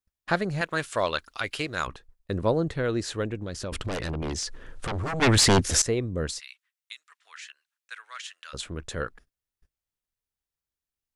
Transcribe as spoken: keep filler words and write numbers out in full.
Having had my frolic, I came out, and voluntarily surrendered myself to my enemies, from whom I received the same mercy, in proportion that a Russian does from a Turk.